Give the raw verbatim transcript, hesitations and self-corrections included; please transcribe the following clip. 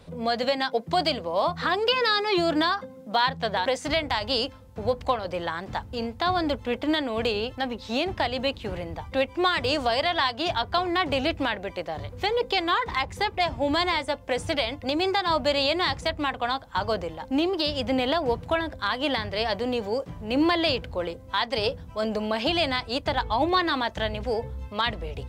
ಮದುವೆನ ಒಪ್ಪೋದಿಲ್ವೋ ಹಂಗೆ ನಾನು ಇವ್ರನ್ನ ಭಾರತದ ಪ್ರೆಸಿಡೆಂಟ್ ಆಗಿ ಒಪ್ಕೊಳೋದಿಲ್ಲ ಅಂತ. ಇಂತ ಒಂದು ಟ್ವೀಟ್ ನ ನೋಡಿ ನಾವ್ ಏನ್ ಕಲಿಬೇಕು ಇವರಿಂದ? ಟ್ವೀಟ್ ಮಾಡಿ ವೈರಲ್ ಆಗಿ ಅಕೌಂಟ್ ನ delete ಮಾಡ್ಬಿಟ್ಟಿದ್ದಾರೆ. When you can not accept A woman as a president, ನಿಮ್ಮಿಂದ ನಾವು ಬೇರೆ ಏನು ಅಕ್ಸೆಪ್ಟ್ ಮಾಡ್ಕೊಳಕ್ ಆಗೋದಿಲ್ಲ. ನಿಮ್ಗೆ ಇದನ್ನೆಲ್ಲ ಒಪ್ಕೊಳಕ್ ಆಗಿಲ್ಲ ಅಂದ್ರೆ ಅದು ನೀವು ನಿಮ್ಮಲ್ಲೇ ಇಟ್ಕೊಳ್ಳಿ. ಆದ್ರೆ ಒಂದು ಮಹಿಳೆನ ಈ ತರ ಅವಮಾನ ಮಾತ್ರ ನೀವು ಮಾಡಬೇಡಿ.